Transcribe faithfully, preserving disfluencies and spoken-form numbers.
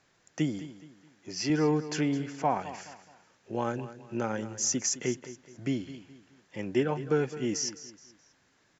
T zero three five one nine six eight B and date of birth is